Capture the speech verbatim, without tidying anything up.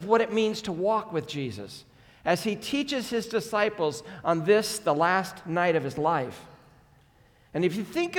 what it means to walk with Jesus as he teaches his disciples on this, the last night of his life. And if you think